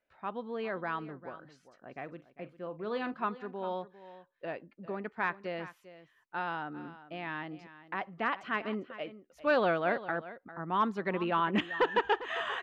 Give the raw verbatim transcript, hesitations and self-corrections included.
probably, probably around the around worst. The worst. Like I would, like I'd I would feel really uncomfortable, uncomfortable uh, going, uh, to practice, going to practice. Um, um, and, and at that time, and, time, and uh, spoiler, spoiler alert, alert, our, our moms are going to be on.